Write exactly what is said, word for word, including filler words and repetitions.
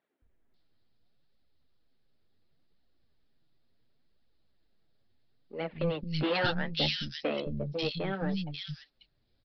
Definitivamente, sí, definitivamente.